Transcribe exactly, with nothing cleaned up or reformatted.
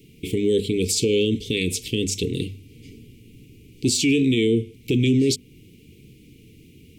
from working with soil and plants constantly. The student knew the numerous